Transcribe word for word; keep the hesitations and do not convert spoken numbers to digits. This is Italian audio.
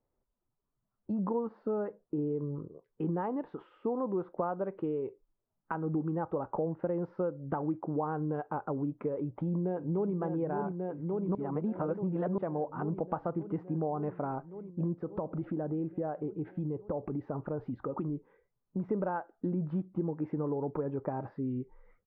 Eagles e, e Niners sono due squadre che hanno dominato la conference da week one a, a week eighteen, non in maniera non, non in americana, quindi diciamo hanno un po' passato il testimone fra inizio top di Philadelphia e, e fine top di San Francisco, quindi mi sembra legittimo che siano loro poi a giocarsi